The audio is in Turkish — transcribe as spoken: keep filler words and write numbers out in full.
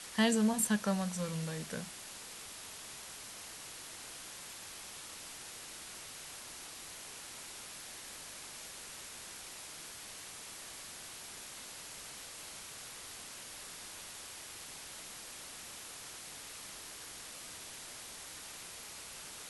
Her zaman saklamak zorundaydı.